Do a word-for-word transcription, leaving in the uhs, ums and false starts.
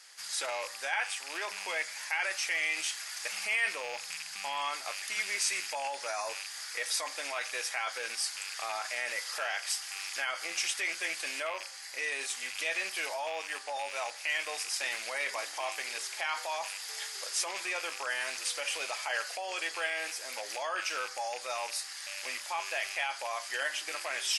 So that's real quick how to change the handle on a P V C ball valve if something like this happens uh, and it cracks. Now, interesting thing to note is you get into all of your ball valve handles the same way by popping this cap off, but some of the other brands, especially the higher quality brands and the larger ball valves, when you pop that cap off, you're actually going to find a